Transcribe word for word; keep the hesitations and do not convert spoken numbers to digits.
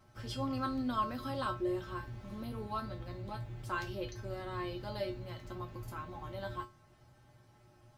คือช่วงนี้มันนอนไม่ค่อยหลับเลยค่ะไม่รู้ว่าเหมือนกันว่าสาเหตุคืออะไรก็เลยเนี่ยจะมาปรึกษาหมอเนี่ยแหละค่ะ